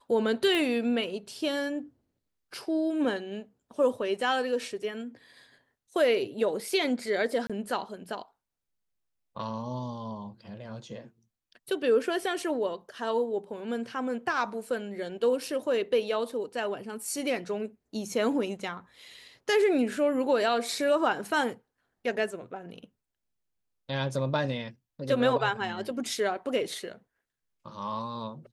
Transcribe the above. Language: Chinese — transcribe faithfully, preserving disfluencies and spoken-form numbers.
我们对于每一天出门或者回家的这个时间会有限制，而且很早很早。哦，OK，了解。就比如说，像是我还有我朋友们，他们大部分人都是会被要求在晚上七点钟以前回家。但是你说如果要吃个晚饭，要该怎么办呢？哎呀，怎么办呢？那就就没没有办法呀，就有办法呢。不吃啊，不给吃。哦，